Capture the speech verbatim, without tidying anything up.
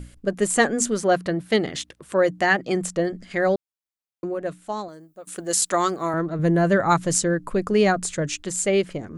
But the sentence was left unfinished, for at that instant Harold would have fallen but for the strong arm of another officer quickly outstretched to save him.